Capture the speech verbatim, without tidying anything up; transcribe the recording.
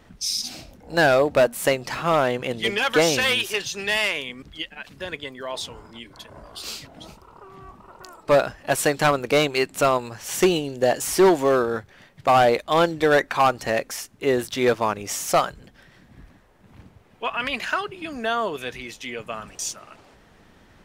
No, but at the same time, in you the never games, say his name. Yeah, then again, you're also mute in most games. But at the same time in the game, it's um seen that Silver, by indirect context, is Giovanni's son. Well, I mean, how do you know that he's Giovanni's son?